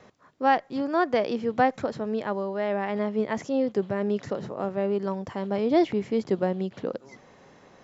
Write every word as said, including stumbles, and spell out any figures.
but you know that if you buy clothes from me I will wear right and I've been asking you to buy me clothes for a very long time but you just refuse to buy me clothes